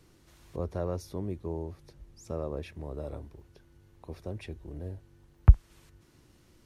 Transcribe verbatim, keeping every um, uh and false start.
با تبسمی گفت: سببش مادرم بود. گفتم چگونه؟